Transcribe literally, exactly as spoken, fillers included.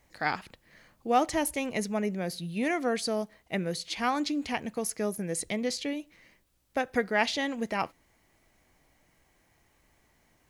craft. Well testing is one of the most universal and most challenging technical skills in this industry, but progression without